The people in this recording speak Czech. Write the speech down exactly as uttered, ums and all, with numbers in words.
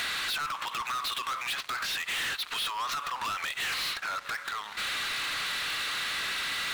třeba dopodrobná, co to pak může v praxi způsobovat za problémy, tak